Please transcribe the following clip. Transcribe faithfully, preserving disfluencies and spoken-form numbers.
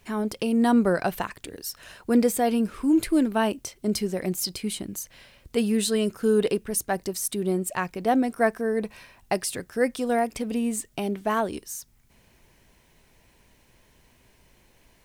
count a number of factors when deciding whom to invite into their institutions. They usually include a prospective student's academic record, extracurricular activities, and values.